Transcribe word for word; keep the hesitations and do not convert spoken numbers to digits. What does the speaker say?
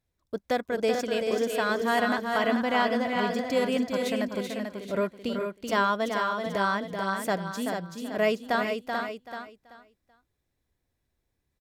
ഉത്തർപ്രദേശിലെ ഒരു സാധാരണ പരമ്പരാഗത വെജിറ്റേറിയൻ ഭക്ഷണത്തിൽ റൊട്ടി, ചാവൽ, ദാൽ, സബ്ജി, റൈത്ത